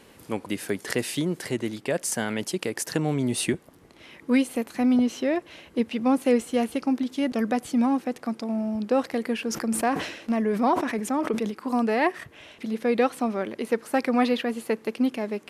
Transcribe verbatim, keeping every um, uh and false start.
Donc des feuilles très fines, très délicates, c'est un métier qui est extrêmement minutieux. Oui, c'est très minutieux. Et puis bon, c'est aussi assez compliqué dans le bâtiment, en fait, quand on dore quelque chose comme ça. On a le vent, par exemple, ou bien les courants d'air, puis les feuilles d'or s'envolent. Et c'est pour ça que moi, j'ai choisi cette technique avec